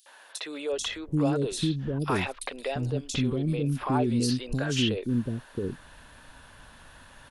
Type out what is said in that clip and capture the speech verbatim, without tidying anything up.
To your two brothers, I have condemned them to remain privates in that ship.